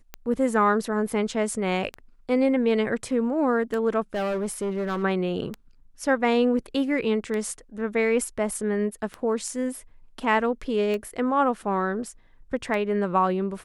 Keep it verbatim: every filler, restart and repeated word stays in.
with his arms around Sanchez's neck, and in a minute or two more the little fellow was seated on my knee, surveying with eager interest the various specimens of horses, cattle, pigs, and model farms portrayed in the volume before